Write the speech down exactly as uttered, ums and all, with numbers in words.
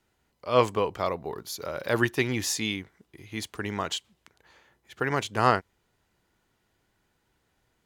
of boat paddle boards. Uh, everything you see, he's pretty much he's pretty much done.